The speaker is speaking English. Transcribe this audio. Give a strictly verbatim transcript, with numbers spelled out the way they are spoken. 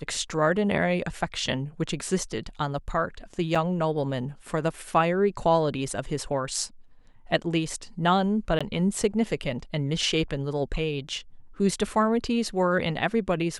extraordinary affection which existed on the part of the young nobleman for the fiery qualities of his horse. At least none but an insignificant and misshapen little page, whose deformities were in everybody's